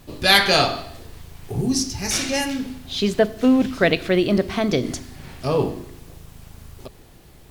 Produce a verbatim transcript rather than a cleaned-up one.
Back up. Who's Tess again? She's the food critic for The Independent. Oh.